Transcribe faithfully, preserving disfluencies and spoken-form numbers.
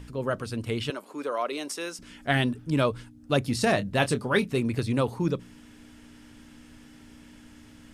representation of who their audience is. And, you know, like you said, that's a great thing because you know who the